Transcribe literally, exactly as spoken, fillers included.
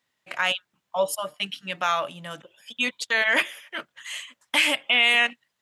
I'm also thinking about, you know, the future, and